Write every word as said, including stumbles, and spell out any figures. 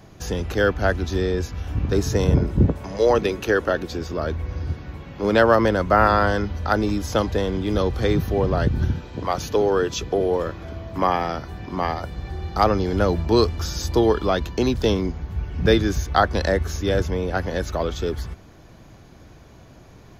Send care packages. They send more than care packages. Like whenever I'm in a bind, I need something, you know, paid for, like my storage or my my I don't even know, books, store, like anything. They just, I can ask Yasmin, I can ask scholarships.